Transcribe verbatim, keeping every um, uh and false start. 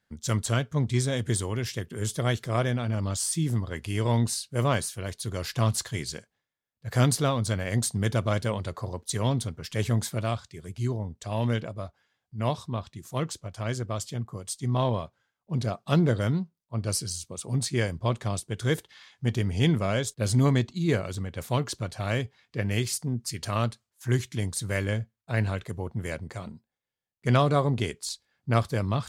Zum Zeitpunkt dieser Episode steckt Österreich gerade in einer massiven Regierungs-, wer weiß, vielleicht sogar Staatskrise. Der Kanzler und seine engsten Mitarbeiter unter Korruptions- und Bestechungsverdacht, die Regierung taumelt, aber noch macht die Volkspartei Sebastian Kurz die Mauer. Unter anderem, und das ist es, was uns hier im Podcast betrifft, mit dem Hinweis, dass nur mit ihr, also mit der Volkspartei, der nächsten, Zitat, Flüchtlingswelle Einhalt geboten werden kann. Genau darum geht's. Nach der Macht